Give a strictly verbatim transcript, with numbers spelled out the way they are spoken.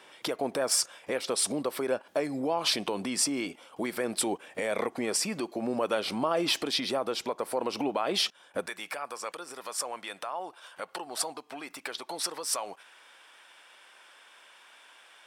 que acontece esta segunda-feira em Washington, D C. O evento é reconhecido como uma das mais prestigiadas plataformas globais dedicadas à preservação ambiental, à promoção de políticas de conservação